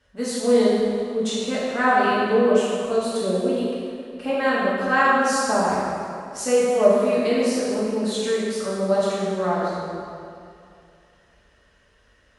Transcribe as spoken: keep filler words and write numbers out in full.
This wind, which had kept Prouty indoors for close to a week, came out of a cloudless sky, save for a few innocent-looking streaks on the western horizon.